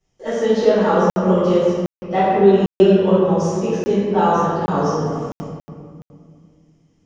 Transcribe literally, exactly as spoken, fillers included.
essential housing projects that will yield almost sixteen thousand housing.